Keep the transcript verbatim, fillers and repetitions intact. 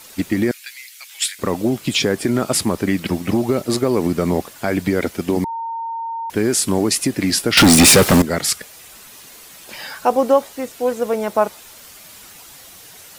репеллентами, а после прогулки тщательно осмотреть друг друга с головы до ног. Альберт Дом, ТС Новости триста шестьдесят Ангарск. Об удобстве использования порта